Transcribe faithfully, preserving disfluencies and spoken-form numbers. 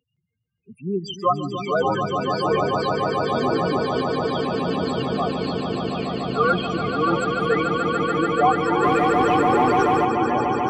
If you instruct the driver, nourish the word of faith,